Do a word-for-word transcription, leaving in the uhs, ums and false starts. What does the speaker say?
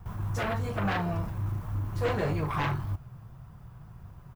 เจ้าหน้าที่กำลังช่วยเหลืออยู่ค่ะ